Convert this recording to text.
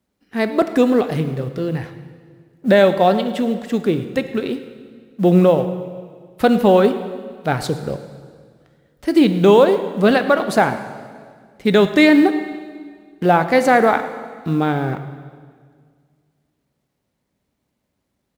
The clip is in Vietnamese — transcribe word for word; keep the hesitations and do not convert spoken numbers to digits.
hay bất cứ một loại hình đầu tư nào đều có những chu, chu kỳ tích lũy, bùng nổ, phân phối và sụp đổ. Thế thì đối với lại bất động sản thì đầu tiên đó, là cái giai đoạn mà